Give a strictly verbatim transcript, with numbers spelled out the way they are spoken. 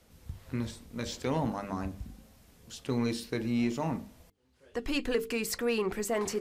And that's, that's still on my mind, still is thirty years on. The people of Goose Green presented